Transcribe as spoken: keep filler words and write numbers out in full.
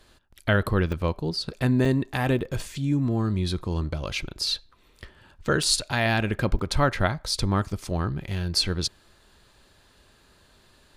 I recorded the vocals and then added a few more musical embellishments. First, I added a couple guitar tracks to mark the form and serve as